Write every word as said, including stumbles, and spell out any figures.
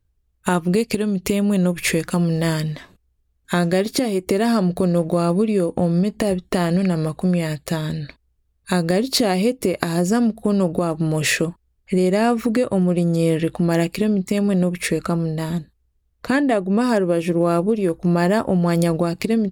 ahabwa kilomita emwe n'obucweka munaana. Agaruke aheetere aha mukono gwa buryo omu mita bitaano na makumi ataano. Agaruke ahete ahaza mukono gwa bumosho reero avuge omu runyiriri kumara kilomita emwe n'obucweka munaana. Kandi agume aha rubaju rwa buryo kumara omwanya gwa kilomita